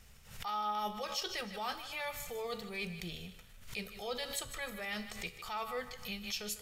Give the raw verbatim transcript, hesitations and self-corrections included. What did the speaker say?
Uh, what should a one-year forward rate be in order to prevent the covered interest